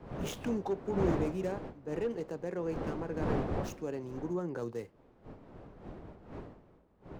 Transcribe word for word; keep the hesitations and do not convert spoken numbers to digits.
Hiztun kopuruei begira, berrehun eta berrogeita hamargarren postuaren inguruan gaude.